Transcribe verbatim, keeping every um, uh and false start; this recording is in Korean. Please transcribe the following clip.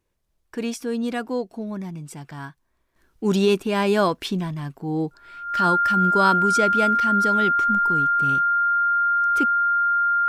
그리스도인이라고 공언하는 자가 우리에 대하여 비난하고 가혹함과 무자비한 감정을 품고 있되